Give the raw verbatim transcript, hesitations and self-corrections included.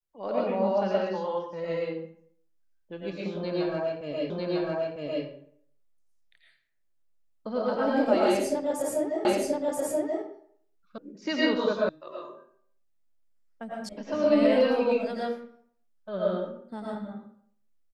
और भी और भी बहुत बहुत सारे सारे सॉन्ग सॉन्ग थे थे जो कि जो कि सुनने सुनने लायक थे। लायक थे। तो तो आपको आपको भाई भाई सुनना पसंद है? सुनना पसंद है? सिर्फ सिर्फ उसका। उसका। अच्छा, ऐसा मतलब मैं मैं तो तो मतलब, हाँ। हाँ हाँ हाँ।